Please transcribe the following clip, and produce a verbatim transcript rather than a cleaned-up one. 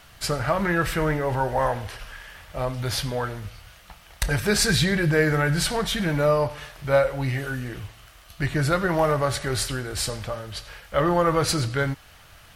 So how many are feeling overwhelmed um, this morning? If this is you today, then I just want you to know that we hear you. Because every one of us goes through this sometimes. Every one of us has been